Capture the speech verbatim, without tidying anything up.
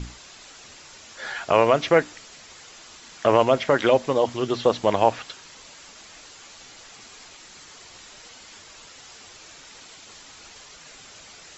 Aber manchmal, aber manchmal glaubt man auch nur das, was man hofft.